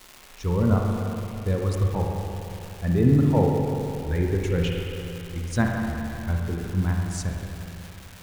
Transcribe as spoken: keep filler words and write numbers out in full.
Sure enough, there was the hole, and in the hole lay the treasure, exactly as the little man said.